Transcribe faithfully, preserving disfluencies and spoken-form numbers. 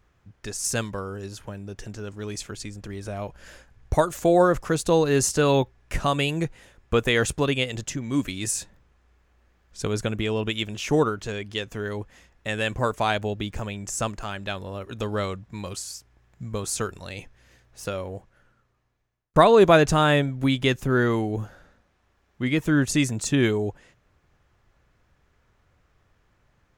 December is when the tentative release for season three is out. Part four of Crystal is still coming, but they are splitting it into two movies. So it's going to be a little bit even shorter to get through. And then part five will be coming sometime down the, the road, most most certainly. So probably by the time we get through we get through season two,